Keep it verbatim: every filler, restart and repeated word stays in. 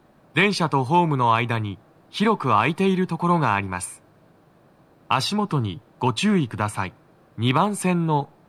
電車とホームの間に広く空いているところがあります。足元にご注意ください。にばん線の